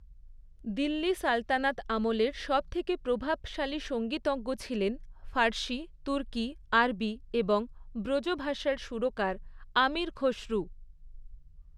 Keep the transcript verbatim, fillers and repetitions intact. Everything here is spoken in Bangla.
দিল্লি সালতানাত আমলের সবথেকে প্রভাবশালী সঙ্গীতজ্ঞ ছিলেন ফার্সি, তুর্কি, আরবি এবং ব্রজ ভাষার সুরকার আমির খসরু।